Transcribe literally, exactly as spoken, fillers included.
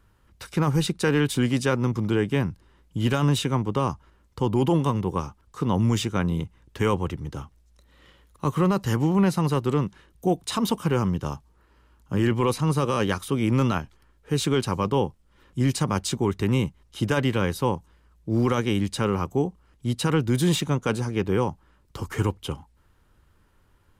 특히나 회식 자리를 즐기지 않는 분들에겐 일하는 시간보다 더 노동 강도가 큰 업무 시간이 되어버립니다. 아, 그러나 대부분의 상사들은 꼭 참석하려 합니다. 아, 일부러 상사가 약속이 있는 날 회식을 잡아도 일 차 마치고 올 테니 기다리라 해서 우울하게 일 차를 하고 이 차를 늦은 시간까지 하게 되어 더 괴롭죠.